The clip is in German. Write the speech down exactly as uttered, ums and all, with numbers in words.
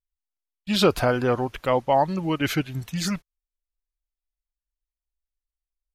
Dieser Teil der Rodgaubahn wurde für den Diesel